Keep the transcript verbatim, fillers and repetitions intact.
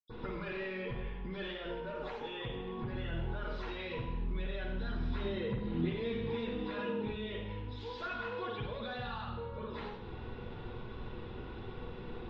मेरे मेरे अंदर से मेरे अंदर से मेरे अंदर से एक एक करके सब कुछ हो गया।